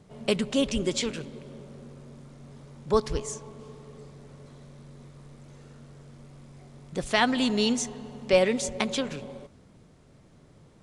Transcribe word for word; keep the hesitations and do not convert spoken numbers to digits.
educating the children, both ways. The family means parents and children.